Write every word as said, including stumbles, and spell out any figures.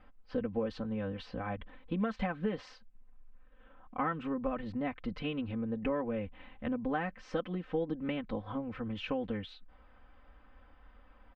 said a voice on the other side. "He must have this." Arms were about his neck, detaining him in the doorway, and a black, subtly folded mantle hung from his shoulders.